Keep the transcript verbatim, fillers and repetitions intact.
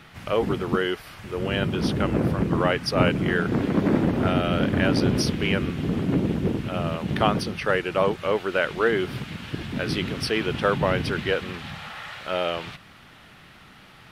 over the roof. The wind is coming from the right side here uh, as it's being uh, concentrated o over that roof. As you can see, the turbines are getting um,